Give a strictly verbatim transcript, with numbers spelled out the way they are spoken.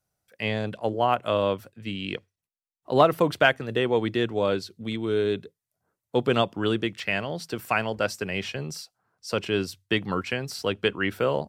And a lot of the, a lot of folks back in the day, what we did was we would open up really big channels to final destinations, such as big merchants like Bitrefill,